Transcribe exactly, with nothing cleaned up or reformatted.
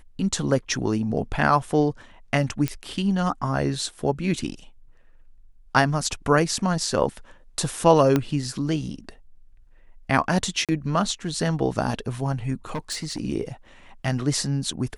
intellectually more powerful, and with keener eyes for beauty. I must brace myself to follow his lead. Our attitude must resemble that of one who cocks his ear and listens with